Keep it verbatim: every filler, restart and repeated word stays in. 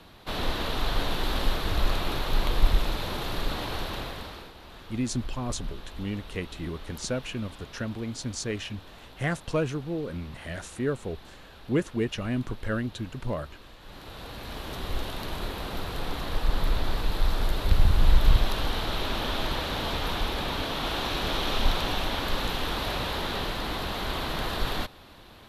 It is impossible to communicate to you a conception of the trembling sensation, half pleasurable and half fearful, with which I am preparing to depart.